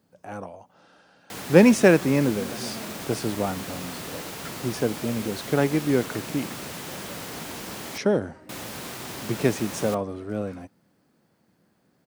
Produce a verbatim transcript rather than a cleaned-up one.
at all. Then he said at the end of this, this is why I'm telling this story. He said at the end, he goes, could I give you a critique? Sure. Because he'd said all those really nice